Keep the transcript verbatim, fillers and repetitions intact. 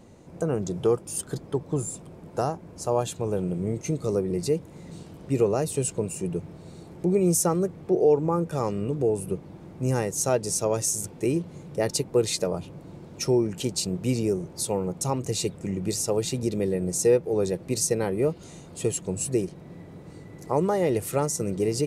önce dört yüz kırk dokuzda savaşmalarında mümkün kalabilecek bir olay söz konusuydu. Bugün insanlık bu orman kanununu bozdu. Nihayet sadece savaşsızlık değil, gerçek barış da var. Çoğu ülke için bir yıl sonra tam teşekküllü bir savaşa girmelerine sebep olacak bir senaryo söz konusu değil. Almanya ile Fransa'nın gelecek